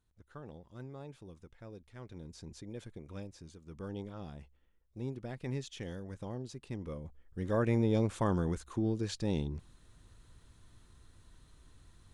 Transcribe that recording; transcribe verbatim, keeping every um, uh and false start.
The colonel, unmindful of the pallid countenance and significant glances of the burning eye, leaned back in his chair with arms akimbo, regarding the young farmer with cool disdain.